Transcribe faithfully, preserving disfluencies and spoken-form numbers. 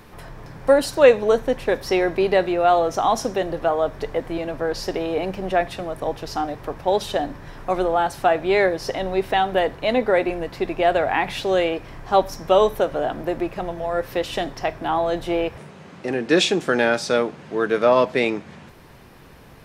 Burst wave lithotripsy, or B W L, has also been developed at the university in conjunction with ultrasonic propulsion over the last five years, and we found that integrating the two together actually helps both of them. They become a more efficient technology. In addition, for NASA, we're developing